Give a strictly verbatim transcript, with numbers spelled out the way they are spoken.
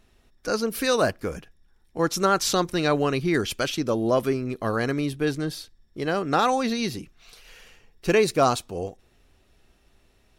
doesn't feel that good. Or it's not something I want to hear, especially the loving our enemies business. You know, not always easy. Today's gospel